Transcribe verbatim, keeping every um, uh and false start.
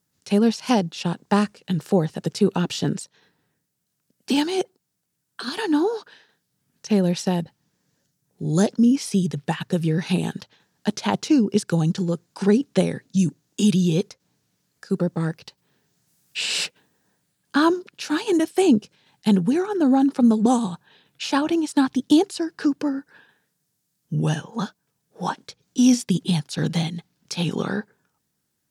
Taylor's head shot back and forth at the two options. Damn it, I don't know, Taylor said. Let me see the back of your hand. A tattoo is going to look great there, you idiot, Cooper barked. Shh, I'm trying to think, and we're on the run from the law. Shouting is not the answer, Cooper. Well, what is the answer then, Taylor?